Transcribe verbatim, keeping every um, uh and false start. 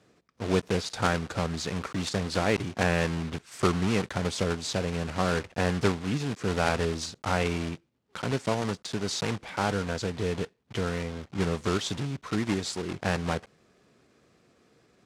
with this time comes increased anxiety. And for me, it kind of started setting in hard. And the reason for that is I kind of fell into the same pattern as I did during university previously. And my